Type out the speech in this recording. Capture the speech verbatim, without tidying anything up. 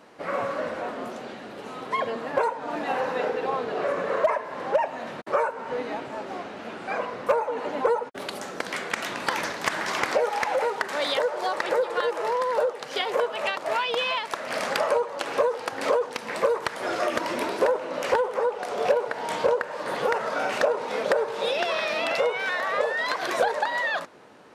Ой, я хлопать не могу. Сейчас это какое?